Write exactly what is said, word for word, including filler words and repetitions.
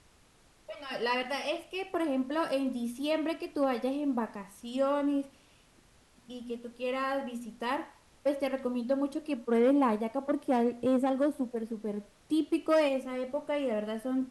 Bueno, la verdad es que, por ejemplo, en diciembre que tú vayas en vacaciones y que tú quieras visitar, pues te recomiendo mucho que pruebes la hallaca porque al- es algo súper, súper típico de esa época y de verdad son